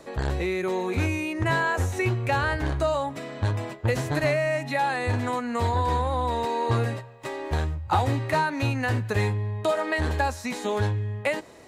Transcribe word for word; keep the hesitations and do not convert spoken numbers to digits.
heroína sin canto, estrella en honor. Aún camina entre tormentas y sol. El